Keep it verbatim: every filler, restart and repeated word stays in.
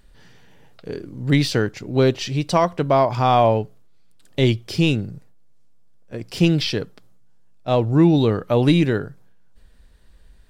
uh, research, which he talked about how a king, a kingship, a ruler, a leader